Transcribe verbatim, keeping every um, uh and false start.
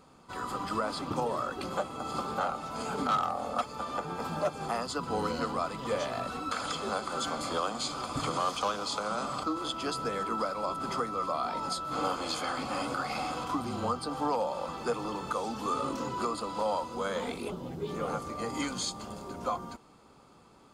From Jurassic Park. As a boring, neurotic dad. See, that hurts my feelings. Did your mom tell you to say that? Who's just there to rattle off the trailer lines. Mommy's very angry. Proving once and for all that a little Goldblum goes a long way. You don't have to get used to Doctor